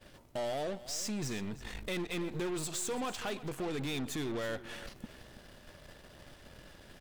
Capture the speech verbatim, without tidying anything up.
all season. And, and there was so much hype before the game, too, where